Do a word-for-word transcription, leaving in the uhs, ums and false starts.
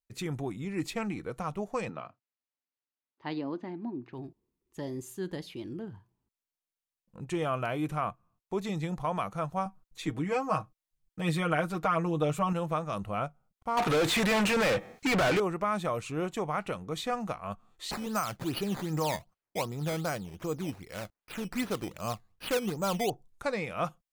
进步一日千里的大都会呢。他游在梦中，怎思的寻乐。这样来一趟，不尽情跑马看花，岂不冤枉？那些来自大陆的双城返港团，巴不得七天之内一百六十八小时就把整个香港吸纳至身心中。我明天带你坐地铁，吃披萨饼，山顶漫步，看电影。